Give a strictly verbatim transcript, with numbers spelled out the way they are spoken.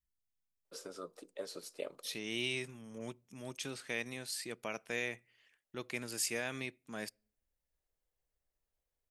en sus, en sus tiempos. Sí, mu- muchos genios y aparte lo que nos decía mi maestro